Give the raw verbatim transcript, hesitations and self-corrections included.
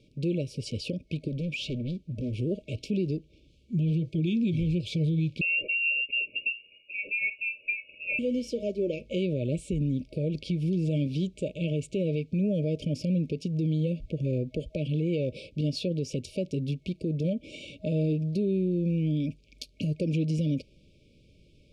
de l'association Picodon chez lui. Bonjour à tous les deux. Bonjour Pauline et bonjour chers auditeurs. Bienvenue sur Radio Lac. Et voilà, c'est Nicole qui vous invite à rester avec nous. On va être ensemble une petite demi-heure pour, pour parler euh, bien sûr de cette fête du Picodon, euh, de, euh, comme je le disais en